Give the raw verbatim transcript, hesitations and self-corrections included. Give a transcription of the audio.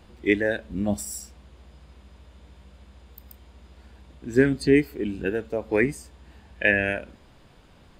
الى نص. زي ما انت شايف الاداء بتاعه كويس. آه